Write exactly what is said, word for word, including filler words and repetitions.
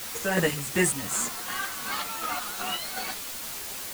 further his business.